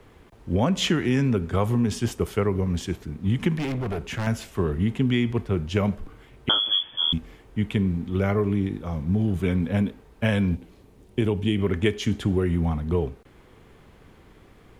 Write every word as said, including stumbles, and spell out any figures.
Once you're in the government system, the federal government system, you can be able to transfer. You can be able to jump. You can laterally uh, move, and, and, and it'll be able to get you to where you want to go.